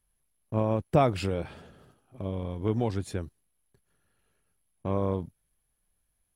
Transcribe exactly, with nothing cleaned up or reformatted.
Также вы можете